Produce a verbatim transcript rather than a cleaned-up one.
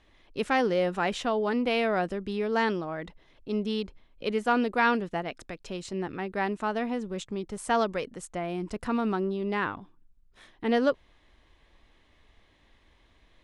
If I live, I shall one day or other be your landlord. Indeed, it is on the ground of that expectation that my grandfather has wished me to celebrate this day and to come among you now. And I look